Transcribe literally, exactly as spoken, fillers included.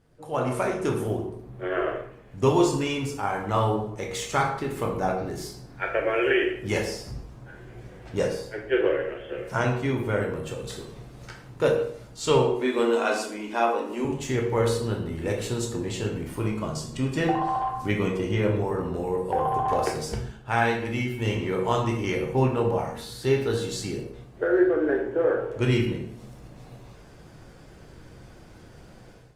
qualified to vote, uh-huh. those names are now extracted from that list. Yes. Yes. Thank you very much, sir. Thank you very much also. Good. So we're going to, as we have a new chairperson and the Elections Commission be fully constituted, we're going to hear more and more of the process. Hi, good evening. You're on the air. Hold no bars. Say it as you see it. Very good night, sir. Good evening.